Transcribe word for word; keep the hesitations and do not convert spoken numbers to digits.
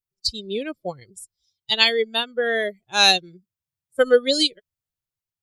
team uniforms. And I remember um, from a really